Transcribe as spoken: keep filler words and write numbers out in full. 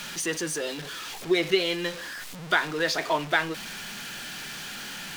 citizen within Bangladesh, like on Bangladesh.